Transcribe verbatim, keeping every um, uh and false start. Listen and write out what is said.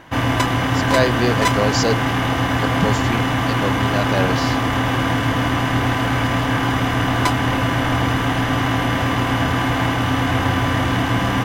Skyview and Dorset, Gimpo Street, and Novena Terrace.